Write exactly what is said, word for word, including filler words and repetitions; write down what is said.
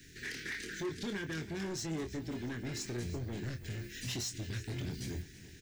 Furtuna de aplauze e pentru dumneavoastră, o băiată și stimată doamnă.